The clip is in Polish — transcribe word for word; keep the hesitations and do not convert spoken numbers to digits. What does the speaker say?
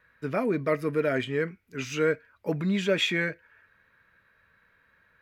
wskazywały bardzo wyraźnie, że obniża się